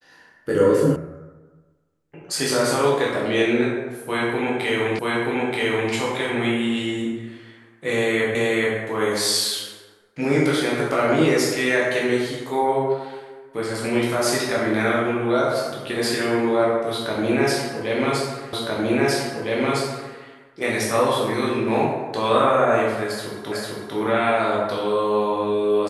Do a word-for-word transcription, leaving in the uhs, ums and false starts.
Pero es un... Sí, sabes algo que también fue como que un, fue como que un choque muy, eh, eh, pues, muy impresionante para mí es que aquí en México, pues es muy fácil caminar a algún lugar. Si tú quieres ir a algún lugar, pues caminas sin problemas, pues caminas sin problemas. En Estados Unidos no, toda infraestructura, estructura, todo